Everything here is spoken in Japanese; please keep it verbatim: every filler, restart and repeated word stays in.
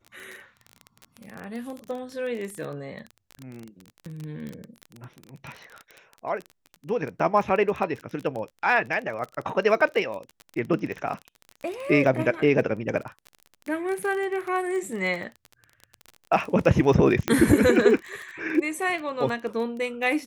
いや、あれほんと面白いですよね。うん。うん。な確かあれ、どうですか、騙される派ですか、それとも、ああ、なんだよ、ここで分かったよって、どっちですか、えー、映画見た映画とか見ながら。騙される派ですね。あ、私もそうです。で、最後のなんかどんでん返し